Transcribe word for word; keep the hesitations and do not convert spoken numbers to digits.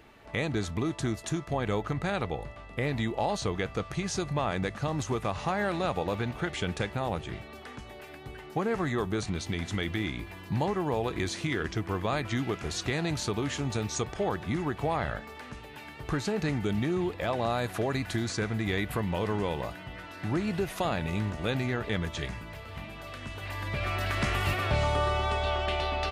and is Bluetooth two point oh compatible. And you also get the peace of mind that comes with a higher level of encryption technology. Whatever your business needs may be, Motorola is here to provide you with the scanning solutions and support you require. Presenting the new L I forty-two seventy-eight from Motorola, redefining linear imaging.